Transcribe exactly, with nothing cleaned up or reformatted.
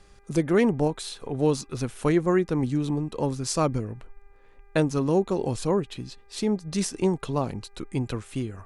The Green Box was the favorite amusement of the suburb, and the local authorities seemed disinclined to interfere.